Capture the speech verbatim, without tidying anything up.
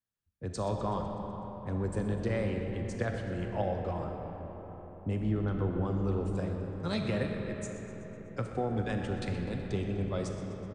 It's all gone. And within a day, it's definitely all gone. Maybe you remember one little thing. And I get it. It's a form of entertainment, dating advice